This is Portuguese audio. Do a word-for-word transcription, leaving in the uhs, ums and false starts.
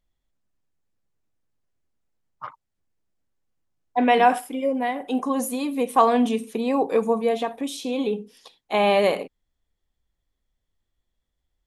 É melhor frio, né? Inclusive, falando de frio, eu vou viajar pro Chile. É,